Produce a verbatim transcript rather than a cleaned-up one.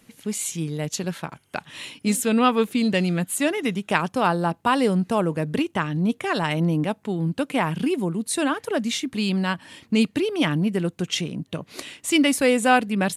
Fossilla, ce l'ho fatta. Il suo nuovo film d'animazione dedicato alla paleontologa britannica, la Henning appunto, che ha rivoluzionato la disciplina nei primi anni dell'Ottocento. Sin dai suoi esordi